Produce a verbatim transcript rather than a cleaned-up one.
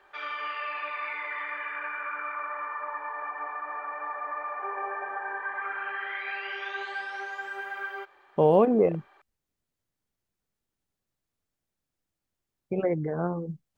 Olha, que legal.